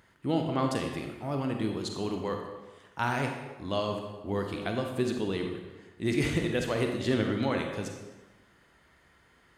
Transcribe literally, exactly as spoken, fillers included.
You won't amount to anything. All I want to do is go to work. I love working. I love physical labor. That's why I hit the gym every morning, because